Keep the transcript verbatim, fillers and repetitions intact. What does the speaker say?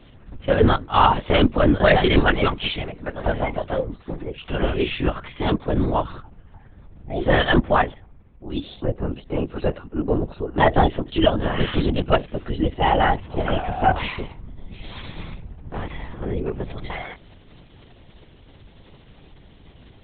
Seulement, ah, c'est un point noir. Ouais, c'est des points noirs. Je te le jure que c'est un point noir. C'est un, un poil. Oui. Attends, putain, il faut s'attraper le bon morceau. Mais attends, il faut que tu le regardes si je dépose parce que je l'ai fait à l'aspiré. On ne peut pas sortir.